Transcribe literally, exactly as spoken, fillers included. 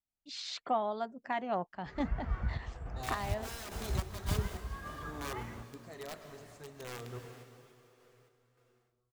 Escola do Carioca. Aí eu, Ah, sim, eu fui no, no- do Carioca, mas eu fui no, no